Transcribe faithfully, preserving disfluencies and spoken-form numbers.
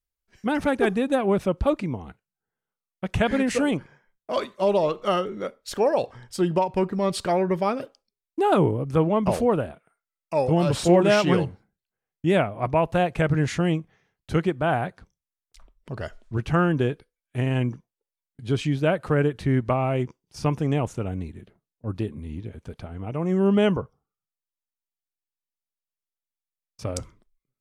Matter of fact, I did that with a Pokemon. I kept it in shrink. Oh, hold on. Uh, Squirrel. So you bought Pokemon Scarlet and Violet? No, the one before oh. that. Oh, the one uh, before that one. Yeah, I bought that, kept it in shrink, took it back. Okay. Returned it, and just used that credit to buy something else that I needed or didn't need at the time. I don't even remember. So